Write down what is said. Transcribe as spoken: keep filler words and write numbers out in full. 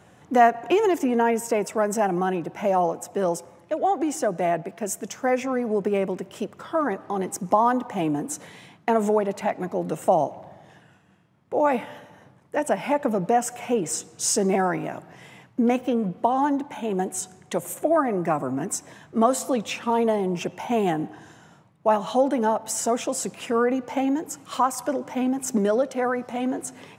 that even if the United States runs out of money to pay all its bills, it won't be so bad because the Treasury will be able to keep current on its bond payments and avoid a technical default. Boy, that's a heck of a best-case scenario. Making bond payments to foreign governments, mostly China and Japan, while holding up Social Security payments, hospital payments, military payments,